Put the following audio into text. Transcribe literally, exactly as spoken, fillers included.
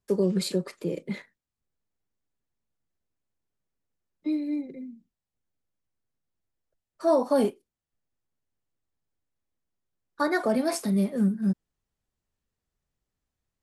すごい面白くて。うんうんうん。はあ、はい。あ、なんかありましたね。うんうん。